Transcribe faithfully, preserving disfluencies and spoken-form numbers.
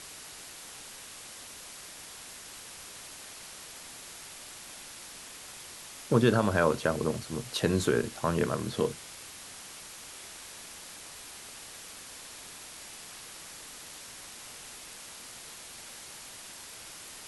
我记得他们还有加活动，什么潜水，好像也蛮不错的。